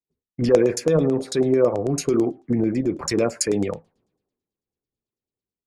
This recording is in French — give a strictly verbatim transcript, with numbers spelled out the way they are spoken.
Il avait fait à monseigneur Rousselot une vie de prélat feignant.